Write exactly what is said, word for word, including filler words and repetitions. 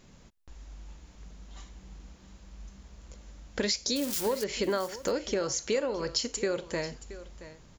прыжки в воду финал в токио с первого четвертое